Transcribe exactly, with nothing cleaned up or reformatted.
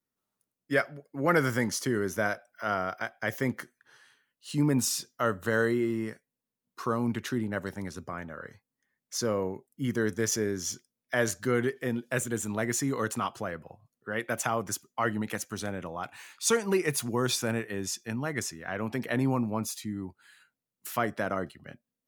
Yeah. One of the things too is that uh, I, I think humans are very prone to treating everything as a binary. So either this is as good in, as it is in Legacy, or it's not playable, right? That's how this argument gets presented a lot. Certainly it's worse than it is in Legacy. I don't think anyone wants to fight that argument.